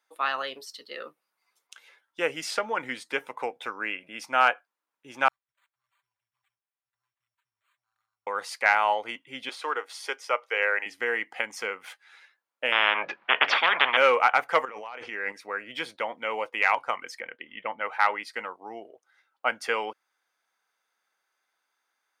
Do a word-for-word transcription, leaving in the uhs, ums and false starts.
profile aims to do. Yeah, he's someone who's difficult to read. He's not he's not or a scowl. He he just sort of sits up there and he's very pensive. And it's hard to know. I've covered a lot of hearings where you just don't know what the outcome is going to be. You don't know how he's going to rule until